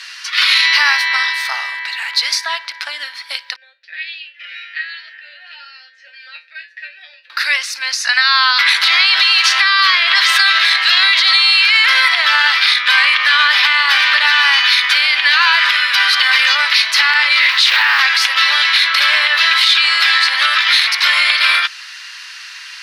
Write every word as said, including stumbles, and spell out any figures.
Half my fault, but I just like to play the victim. I'll drink alcohol till my friends come home for Christmas, and I'll dream each night of some version of you that I might not have, but I did not lose. Now you're tired tracks and one pair of shoes, and I'm splitting.